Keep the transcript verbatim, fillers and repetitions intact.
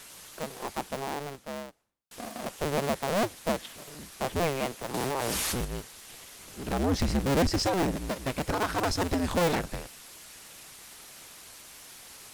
como afortunadamente siguiendo con él, pues, pues muy bien, fenomenal. Uh-huh. Ramón, si se pudiese saber de, de qué trabajabas antes de Juego del Arte.